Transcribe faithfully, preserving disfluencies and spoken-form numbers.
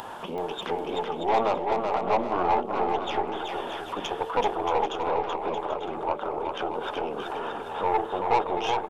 One of, one of a number of industries which have a critical role to play to build that we work our way through the scheme. So it's important